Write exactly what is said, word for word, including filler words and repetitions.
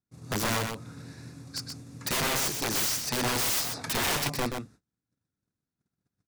Also das Thema ist, dieses Thema Thematiken